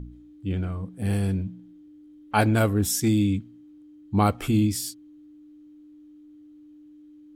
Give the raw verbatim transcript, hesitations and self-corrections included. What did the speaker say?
you know, and I never see my peace